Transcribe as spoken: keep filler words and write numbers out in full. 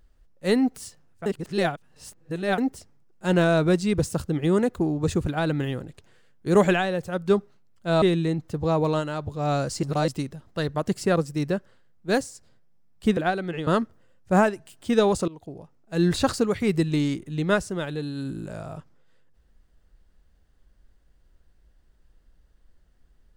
انت تلاعب تلاعب انت انا بجي بستخدم عيونك وبشوف العالم من عيونك. يروح العائله عبده آه اللي انت تبغاه والله انا ابغى سياره جديده. طيب بعطيك سياره جديده بس كذا العالم من عيونك. فهذه كذا وصل القوه. الشخص الوحيد اللي اللي ما سمع لل